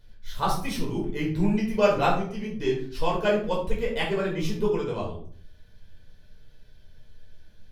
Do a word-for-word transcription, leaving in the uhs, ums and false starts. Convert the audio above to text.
শাস্তিস্বরূপ এই দুর্নীতিবাজ রাজনীতিবিদদের সরকারি পদ থেকে একেবারে নিষিদ্ধ করে দেওয়া হোক।